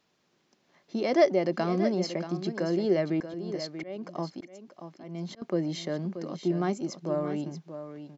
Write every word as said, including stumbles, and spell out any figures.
He added that the government is strategically leveraging the strength of its financial position to optimise its borrowing.